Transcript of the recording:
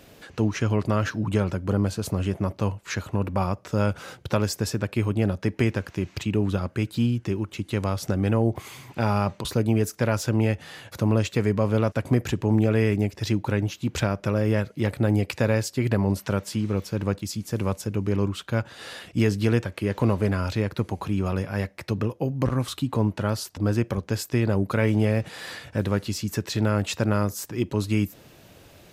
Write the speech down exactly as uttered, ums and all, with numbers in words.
To už je holt náš úděl, tak budeme se snažit na to všechno dbát. Ptali jste si taky hodně na tipy, tak ty přijdou v zápětí, ty určitě vás neminou. A poslední věc, která se mě v tomhle ještě vybavila, tak mi připomněli někteří ukrajinští přátelé, jak na některé z těch demonstrací v roce dva tisíce dvacet do Běloruska jezdili taky jako novináři, jak to pokrývali a jak to byl obrovský kontrast mezi protesty na Ukrajině dva tisíce třináct čtrnáct i později.